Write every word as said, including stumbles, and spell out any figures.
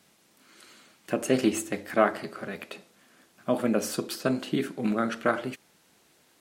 Tatsächlich ist der Krake korrekt, auch wenn das Substantiv umgangssprachlich